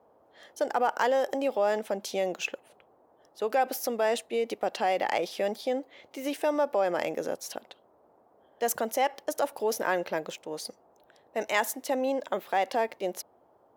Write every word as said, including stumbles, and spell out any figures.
sind aber alle in die Rollen von Tieren geschlüpft. So gab es zum Beispiel die Partei der Eichhörnchen, die sich für mehr Bäume eingesetzt hat. Das Konzept ist auf großen Anklang gestoßen. Beim ersten Termin am Freitag, den